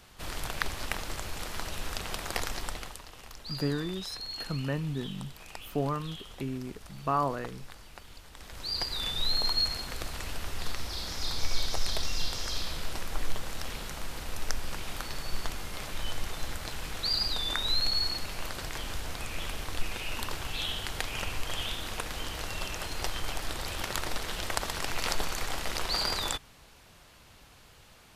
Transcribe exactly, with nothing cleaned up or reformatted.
Various commendin formed a ballet.